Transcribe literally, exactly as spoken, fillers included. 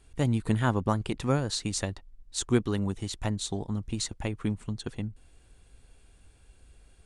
"Then you can have a blanket verse," he said, scribbling with his pencil on a piece of paper in front of him.